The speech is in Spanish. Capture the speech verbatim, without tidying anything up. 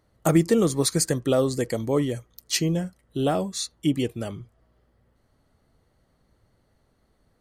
Habita en los bosques templados de Camboya, China, Laos y Vietnam.